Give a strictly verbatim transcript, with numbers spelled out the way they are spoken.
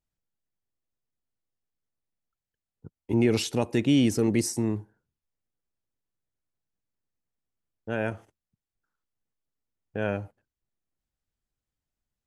in ihrer Strategie so ein bisschen, ja, ja, ja,